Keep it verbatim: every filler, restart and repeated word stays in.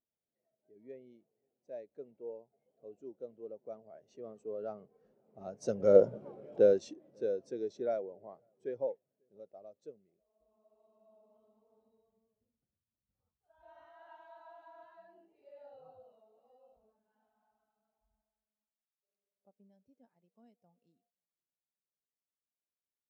也愿意在更多投注更多的关怀，希望说让啊整个的这这个希腊文化最后能够达到正名。国民党得到阿里公的同意。